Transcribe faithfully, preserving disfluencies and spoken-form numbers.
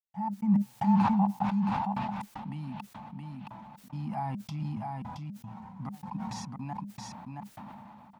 Happiness, big, big, E I G I G,